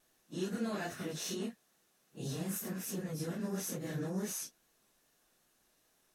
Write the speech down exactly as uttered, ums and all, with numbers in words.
Игнор отключи. Я инстинктивно дернулась, обернулась.